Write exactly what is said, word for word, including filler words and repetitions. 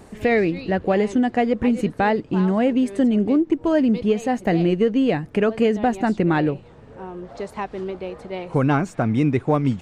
Ferry, la cual es una calle principal y no he visto ningún tipo de limpieza hasta el mediodía. Creo que es bastante malo. Jonás también dejó a millones